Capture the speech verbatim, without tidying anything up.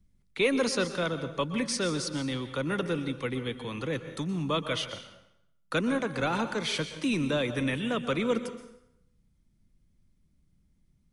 ಕೇಂದ್ರ ಸರ್ಕಾರದ ಪಬ್ಲಿಕ್ ಸರ್ವಿಸ್ನ ನೀವು ಕನ್ನಡದಲ್ಲಿ ಪಡಿಬೇಕು ಅಂದರೆ ತುಂಬಾ ಕಷ್ಟ. ಕನ್ನಡ ಗ್ರಾಹಕರ ಶಕ್ತಿಯಿಂದ ಇದನ್ನೆಲ್ಲ ಪರಿವರ್ತ